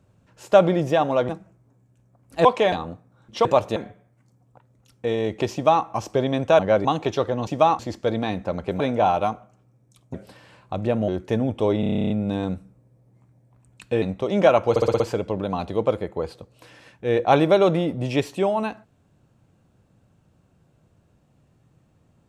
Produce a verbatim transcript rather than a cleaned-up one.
stabilizziamo la ghianda e ciò che abbiamo, ciò che partiamo, e che si va a sperimentare, magari, ma anche ciò che non si va, si sperimenta, ma che in gara abbiamo tenuto in, in gara può essere problematico. Perché questo? Eh, a livello di, di gestione,